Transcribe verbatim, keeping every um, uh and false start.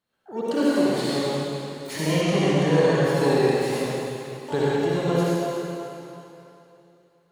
Otra solución sería implementar alarmas de detección preventiva más